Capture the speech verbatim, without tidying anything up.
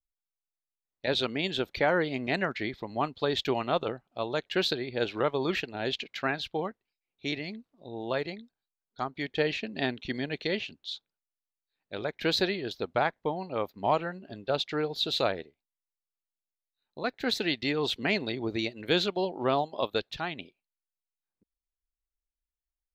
As a means of carrying energy from one place to another, electricity has revolutionized transport, heating, lighting, computation, and communications. Electricity is the backbone of modern industrial society. Electricity deals mainly with the invisible realm of the tiny.